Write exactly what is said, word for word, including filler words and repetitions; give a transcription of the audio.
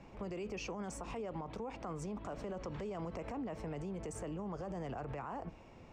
مديرية الشؤون الصحية بمطروح تنظيم قافلة طبية متكاملة في مدينة السلوم غدا الأربعاء